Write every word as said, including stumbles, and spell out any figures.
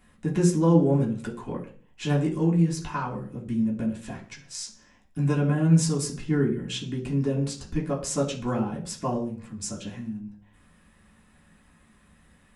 that this low woman of the court should have the odious power of being a benefactress, and that a man so superior should be condemned to pick up such bribes falling from such a hand.